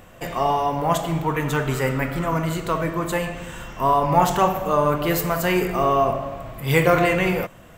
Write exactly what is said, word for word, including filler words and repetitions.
most important छ डिजाइनमा, किनभने चाहिँ तपाईको चाहिँ मोस्ट अफ केसमा चाहिँ हेडरले नै